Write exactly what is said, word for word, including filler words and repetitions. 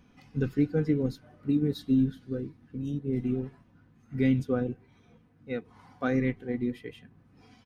The frequency was previously used by Free Radio Gainesville, a pirate radio station.